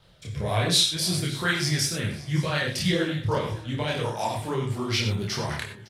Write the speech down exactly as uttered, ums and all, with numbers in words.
Surprise. This is the craziest thing. You buy a T R D Pro, you buy their off-road version of the truck.